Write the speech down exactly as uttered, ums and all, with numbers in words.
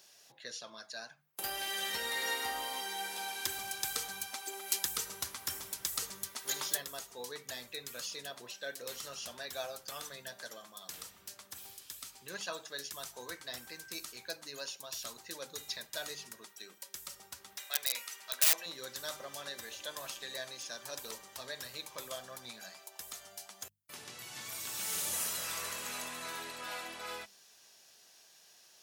मुख्य समाचार। ક્વીન્સલેન્ડમાં Covid nineteen રસીના બુસ્ટર ડોઝનો સમયગાળો ત્રણ મહિના કરવામાં આવ્યો. ન્યૂ સાઉથ વેલ્સમાં કોવિડ નાઇન્ટીનથી એક જ દિવસમાં સૌથી વધુ છેતાલીસ મૃત્યુ. અને અગાઉની યોજના પ્રમાણે વેસ્ટર્ન ઓસ્ટ્રેલિયાની સરહદો હવે નહીં ખોલવાનો નિર્ણય.